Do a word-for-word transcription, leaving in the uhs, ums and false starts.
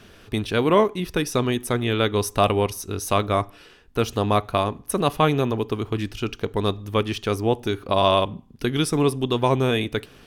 pięć euro i w tej samej cenie Lego Star Wars Saga też na Maca. Cena fajna, no bo to wychodzi troszeczkę ponad dwadzieścia złotych, a te gry są rozbudowane i takie